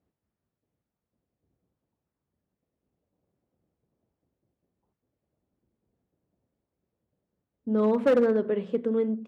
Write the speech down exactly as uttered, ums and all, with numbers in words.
No, Fernando, pero es que tú no entiendes.